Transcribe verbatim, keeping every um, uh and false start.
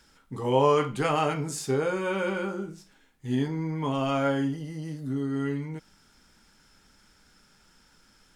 God dances in my eagerness.